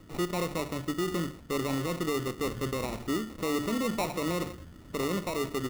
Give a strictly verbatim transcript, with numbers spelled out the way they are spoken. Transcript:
prin care s-au constituit în organizațiile de federații, că când un partener străin care este